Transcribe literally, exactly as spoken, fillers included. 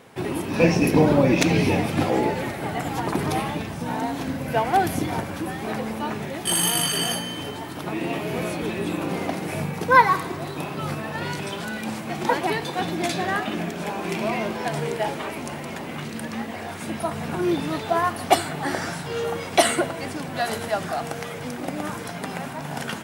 Restez bons et génial. Vers là aussi. Voilà. Ok, pourquoi tu viens là? C'est pas où il veut pas. Qu'est-ce que vous l'avez fait encore?